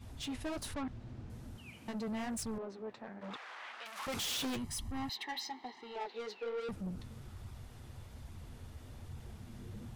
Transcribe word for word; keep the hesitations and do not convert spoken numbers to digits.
She felt for and an answer was returned, in which she expressed her sympathy at his bereavement.